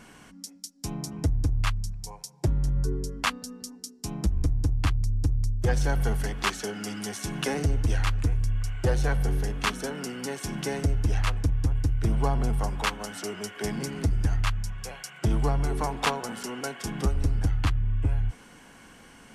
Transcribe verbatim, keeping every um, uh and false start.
Yes, I prefer this a minus game, yeah. Yes, I prefer this a minus game, yeah. Be woman from going so the penny. Be woman from going so much to